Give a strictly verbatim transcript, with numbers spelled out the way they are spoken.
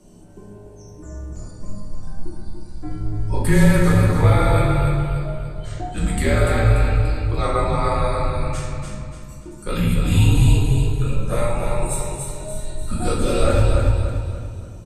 Oke teman-teman, demikian pengalaman kali ini tentang kegagalan